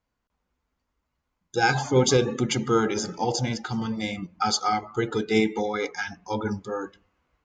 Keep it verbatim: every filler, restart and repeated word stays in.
Black-throated butcherbird is an alternate common name, as are break-o'-day boy and organ bird.